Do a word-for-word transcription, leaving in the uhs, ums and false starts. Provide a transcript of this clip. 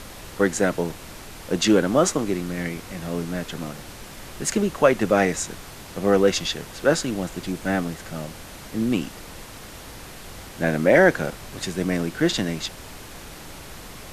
For example, a Jew and a Muslim getting married in holy matrimony. This can be quite divisive of a relationship, especially once the two families come and meet. Now in America, which is a mainly Christian nation,